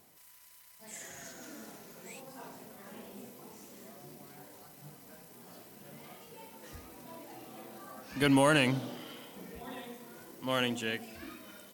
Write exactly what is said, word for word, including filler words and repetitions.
Good morning. Morning, Jake.